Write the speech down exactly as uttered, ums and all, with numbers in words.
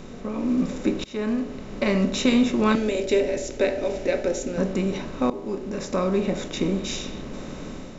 from fiction and change one major aspect of their personality, how would the story have changed?